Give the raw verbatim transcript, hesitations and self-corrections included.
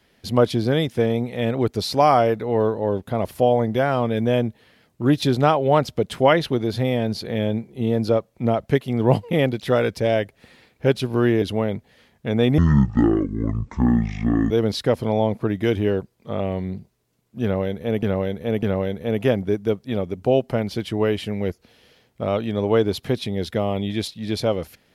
as much as anything, and with the slide or or kind of falling down, and then reaches not once but twice with his hands, and he ends up not picking the wrong hand to try to tag Hechavarria's win. And they needed that one because uh, they've been scuffing along pretty good here. Um, you know, and, and you know, and, and you know, and, and again, the, the you know the bullpen situation with, uh, you know, the way this pitching has gone, you just you just have a